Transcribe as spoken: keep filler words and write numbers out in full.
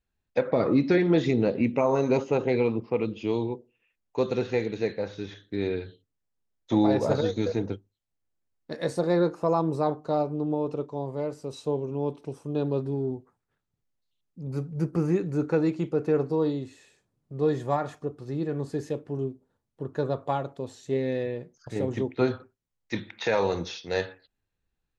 Epá, então imagina, e para além dessa regra do fora de jogo, que outras regras é que achas que Epá, tu essa, achas que o re- centro. essa regra que falámos há bocado numa outra conversa sobre no outro telefonema do, de, de, pedir, de cada equipa ter dois, dois V A Rs para pedir, eu não sei se é por, por cada parte ou se é, ou se é Sim, o tipo, jogo. dois- tipo challenge, né?